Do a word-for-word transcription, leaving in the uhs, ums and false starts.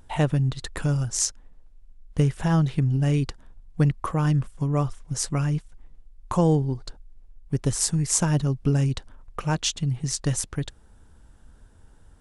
heaven did curse. They found him laid, when crime for wrath was rife, cold, with the suicidal blade clutched in his desperate